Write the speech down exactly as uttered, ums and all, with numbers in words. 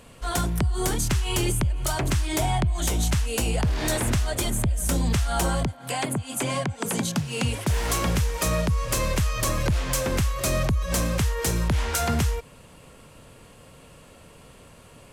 Кулачки, все поплыли мужички, она сводит всех с ума, докатите музычки.